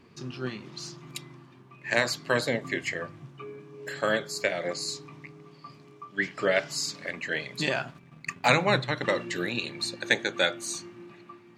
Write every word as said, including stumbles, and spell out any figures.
and dreams. Past, present, future. Current status. Regrets and dreams. Yeah. I don't want to talk about dreams. I think that that's